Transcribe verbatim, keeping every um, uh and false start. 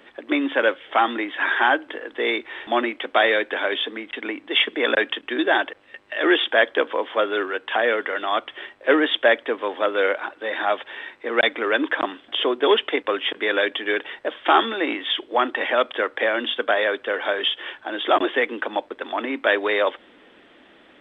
It means that if families had the money to buy out the house immediately, they should be allowed to do that, irrespective of whether they're retired or not, irrespective of whether they have irregular income. So those people should be allowed to do it. If families want to help their parents to buy out their house, and as long as they can come up with the money by way of